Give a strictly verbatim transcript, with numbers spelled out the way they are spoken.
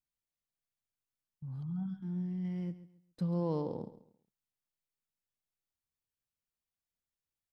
あーえーっと、